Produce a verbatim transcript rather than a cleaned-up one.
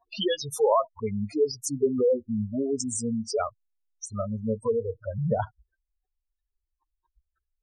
Kirche vor Ort bringen, Kirche zu den Leuten, wo sie sind, ja, solange sie nicht vor der Welt rennen, ja.